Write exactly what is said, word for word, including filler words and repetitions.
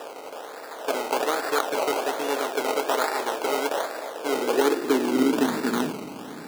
Por importancia, estos pequeños anteojos para amateurs y el mayor volumen de canal.